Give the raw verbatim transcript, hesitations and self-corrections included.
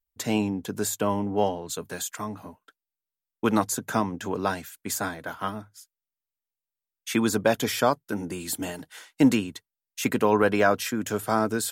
tained to the stone walls of their stronghold, would not succumb to a life beside Ahaz. She was a better shot than these men. Indeed, she could already outshoot her father's